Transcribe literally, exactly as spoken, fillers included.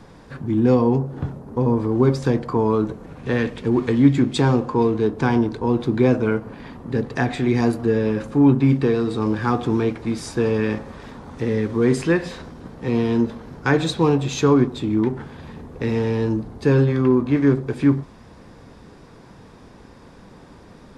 below of a website called uh, a YouTube channel called uh, Tying It All Together, that actually has the full details on how to make this uh, uh, bracelet. And I just wanted to show it to you and tell you, give you a few